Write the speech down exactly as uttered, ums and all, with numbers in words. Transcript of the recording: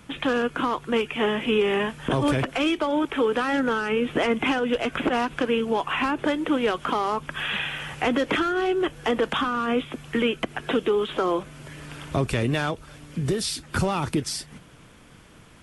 Master clockmaker here, okay, who's able to diagnose and tell you exactly what happened to your clock, and the time and the price lead to do so. Okay, now this clock, it's